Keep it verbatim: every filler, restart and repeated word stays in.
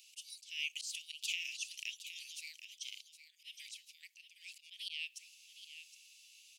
Time to stolen cash without going over your budget. Remember to report them or have the money app.